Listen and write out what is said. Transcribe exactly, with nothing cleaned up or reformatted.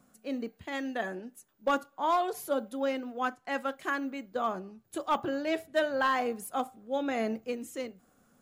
independent, but also doing whatever can be done to uplift the lives of women in Saint